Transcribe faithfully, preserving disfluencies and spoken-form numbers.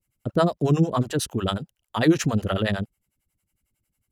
आतां अंदू आमच्या स्कुलांत आयुश मंत्रालयान